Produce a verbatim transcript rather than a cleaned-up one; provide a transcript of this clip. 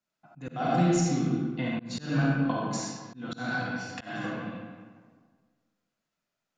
The Bartley School en Sherman Oaks, Los Ángeles, California.